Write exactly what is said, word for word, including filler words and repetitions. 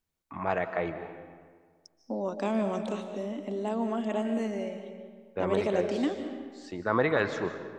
Maracaibo, Uh, acá me mataste, ¿eh? El lago más grande de de América América del Latina. Sur. Sí, de América del Sur.